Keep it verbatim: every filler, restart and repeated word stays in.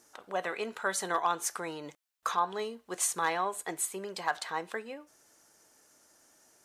whether in person or on screen, calmly, with smiles, and seeming to have time for you?